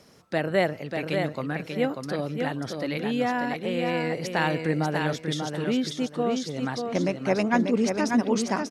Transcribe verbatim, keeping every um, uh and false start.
perder el perder pequeño comercio, el pequeño comercio todo en plan hostelería, hostelería eh, está el problema de los pisos turísticos, turísticos y demás. Que, me, que vengan turistas me gusta.